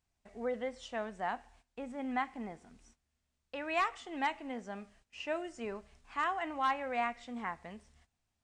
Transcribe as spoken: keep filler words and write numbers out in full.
where this shows up is in mechanisms. A reaction mechanism shows you how and why a reaction happens,